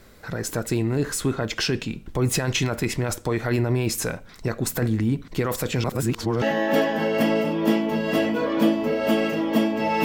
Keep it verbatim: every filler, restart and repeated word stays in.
rejestracyjnych słychać krzyki. Policjanci natychmiast pojechali na miejsce. Jak ustalili, kierowca ciężarówki złożył